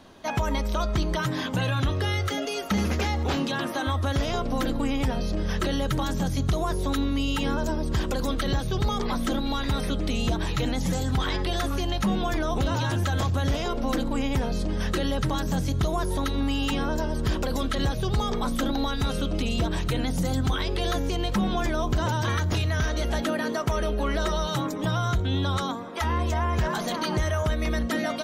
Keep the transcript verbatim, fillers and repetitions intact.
Te pone exótica, pero nunca entendiste que un guialza no pelea por cuilas. ¿Qué le pasa si todas son mías? Pregúntele a su mamá, a su hermana, a su tía. ¿Quién es el mae que las tiene como locas? Un guialza no pelea por cuilas. ¿Qué le pasa si todas son mías? Pregúntele a su mamá, a su hermana, a su tía. ¿Quién es el mae que las tiene como locas? Aquí nadie está llorando por un culo. No, no. Hacer dinero en mi mente es lo que